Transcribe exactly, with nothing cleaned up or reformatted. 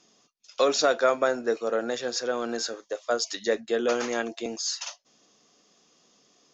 Also accompanied the coronation ceremonies of the first Jagiellonian kings.